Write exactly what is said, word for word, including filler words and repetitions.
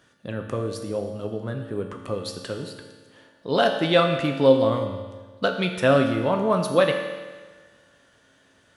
interposed the old nobleman who had proposed the toast. "Let the young people alone. Let me tell you, on one's wedding..."